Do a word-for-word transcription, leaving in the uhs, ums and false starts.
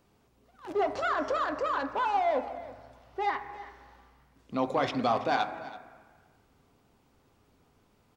Climb, climb, climb. Whoa! That. No question about that.